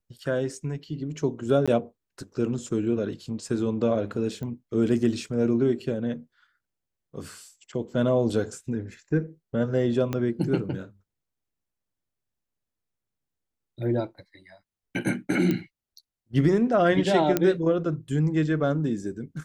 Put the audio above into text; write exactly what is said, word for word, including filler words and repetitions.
hikayesindeki gibi çok güzel yaptıklarını söylüyorlar. İkinci sezonda arkadaşım öyle gelişmeler oluyor ki hani of, çok fena olacaksın demişti. Ben de heyecanla bekliyorum ya. Öyle hakikaten ya. Gibinin de aynı Bir de şekilde abi bu arada dün gece ben de izledim.